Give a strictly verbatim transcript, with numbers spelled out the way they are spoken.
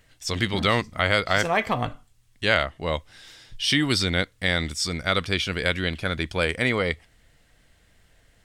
Some people don't. I had. I, it's an icon. Yeah, well, she was in it, and it's an adaptation of an Adrienne Kennedy play. Anyway,